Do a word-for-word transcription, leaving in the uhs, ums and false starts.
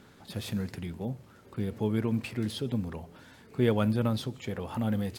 자신을 드리고 그의 보배로운 피를 쏟음으로 그의 완전한 속죄로 하나님의